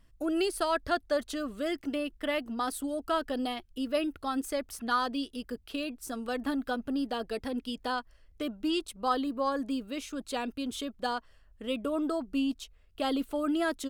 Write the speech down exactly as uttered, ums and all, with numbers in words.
उन्नी सौ ठत्तर च, विल्क ने क्रेग मासुओका कन्नै इवेंट कान्सेप्ट्स नांऽ दी इक खेढ संवर्धन कंपनी दा गठन कीता ते बीच वालीबाल दी विश्व चैम्पियनशिप दा रेडोंडो बीच, कैलिफोर्निया च